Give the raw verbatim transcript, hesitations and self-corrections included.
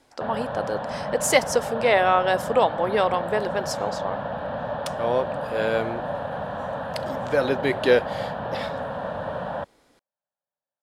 De har hittat ett, ett sätt som fungerar för dem och gör dem väldigt, väldigt svårslagna. Ja, eh, väldigt mycket...